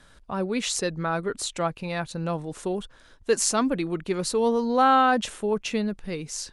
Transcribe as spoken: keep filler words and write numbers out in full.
"I wish," said Margaret, striking out a novel thought, "that somebody would give us all a large fortune apiece."